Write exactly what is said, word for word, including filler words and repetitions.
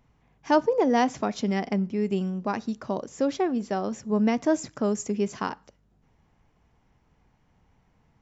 helping the less fortunate and building what he called social reserves were matters close to his heart